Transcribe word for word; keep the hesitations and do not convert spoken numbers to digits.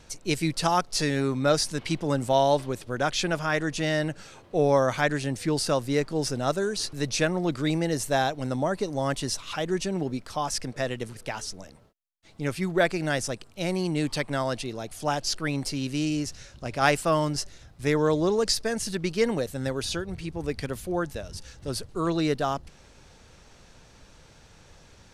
If you talk to most of the people involved with production of hydrogen or hydrogen fuel cell vehicles and others, the general agreement is that when the market launches, hydrogen will be cost competitive with gasoline. You know, if you recognize like any new technology like flat screen T Vs, like iPhones, they were a little expensive to begin with, and there were certain people that could afford those, those early adopters.